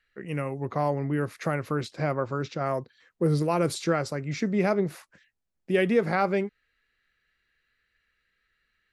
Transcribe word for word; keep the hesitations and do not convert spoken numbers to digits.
you know, recall when we were trying to first have our first child, where there's a lot of stress. Like you should be having the idea of having